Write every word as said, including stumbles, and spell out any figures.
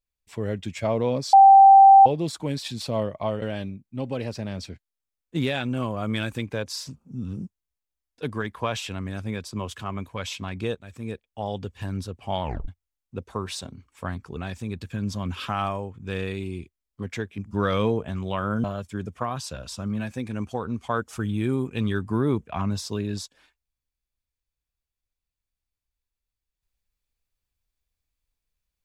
for her to chow to us? All those questions are, are, and nobody has an answer. Yeah, no, I mean, I think that's a great question. I mean, I think that's the most common question I get. I think it all depends upon the person, frankly. And I think it depends on how they matriculate, grow and learn uh, through the process. I mean, I think an important part for you and your group, honestly, is